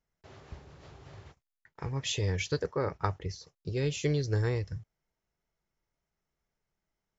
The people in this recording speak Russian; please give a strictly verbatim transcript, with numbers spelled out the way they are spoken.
А вообще, что такое апрес? Я еще не знаю это.